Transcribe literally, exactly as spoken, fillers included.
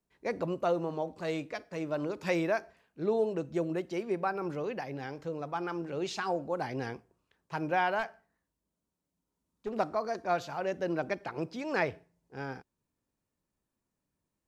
Cái cụm từ mà một thì, các thì và nửa thì đó luôn được dùng để chỉ vì ba năm rưỡi đại nạn, thường là ba năm rưỡi sau của đại nạn. Thành ra đó chúng ta có cái cơ sở để tin rằng cái trận chiến này à,